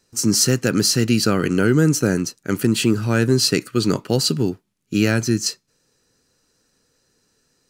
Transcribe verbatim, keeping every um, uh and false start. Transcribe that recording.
and said that Mercedes are in no man's land and finishing higher than sixth was not possible. He added,